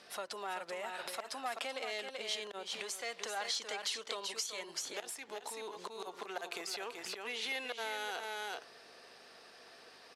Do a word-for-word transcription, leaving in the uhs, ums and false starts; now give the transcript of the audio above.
Fatouma Herbert, Fatouma, quelle est l'origine de cette architecture tombouctienne? Merci beaucoup pour la question. L'origine